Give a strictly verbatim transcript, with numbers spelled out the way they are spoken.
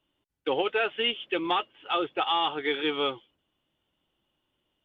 Da hat er sich der Matz aus der Ache gerissen.